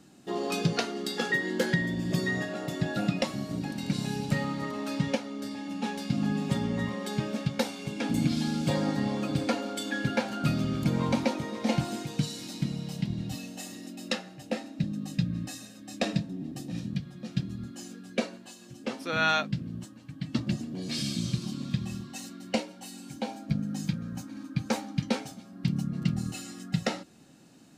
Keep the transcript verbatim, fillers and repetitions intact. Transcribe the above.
What's up?